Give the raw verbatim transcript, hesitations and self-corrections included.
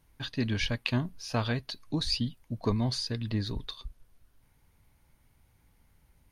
La liberté de chacun s'arrête aussi où commence celle des autres.